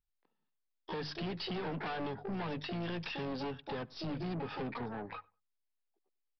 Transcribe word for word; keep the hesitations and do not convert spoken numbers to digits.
Es geht hier um eine humanitäre Krise der Zivilbevölkerung.